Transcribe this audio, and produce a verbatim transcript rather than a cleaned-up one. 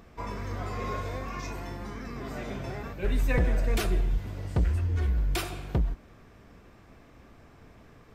thirty seconds, Kennedy.